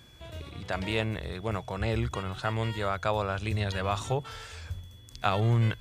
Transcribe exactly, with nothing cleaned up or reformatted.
y también, eh, bueno, con él, con el Hammond, lleva a cabo las líneas de bajo a un